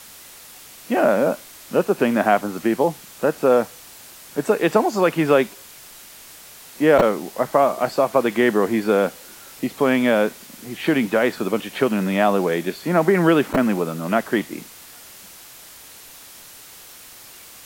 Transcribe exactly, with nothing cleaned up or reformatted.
Yeah, that's a thing that happens to people. That's a, it's a, it's almost like he's like, yeah, I saw, I saw Father Gabriel. He's a, he's playing a, he's shooting dice with a bunch of children in the alleyway. Just, you know, being really friendly with them though, not creepy.